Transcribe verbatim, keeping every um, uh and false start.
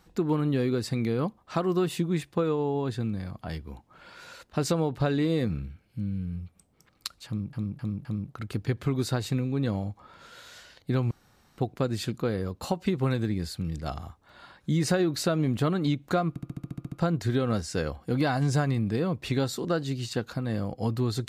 또 보는 여유가 생겨요. 하루 더 쉬고 싶어요 하셨네요. 아이고. 팔삼오팔 님 음, 참, 참, 참, 참 그렇게 베풀고 사시는군요. 이런 복 받으실 거예요. 커피 보내드리겠습니다. 이사육삼 님 저는 입간판 들여놨어요. 여기 안산인데요. 비가 쏟아지기 시작하네요. 어두워서